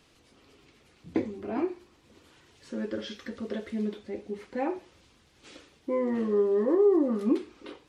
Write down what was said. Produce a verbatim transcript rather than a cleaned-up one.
Dobra. Sobie troszeczkę podrapiemy tutaj główkę.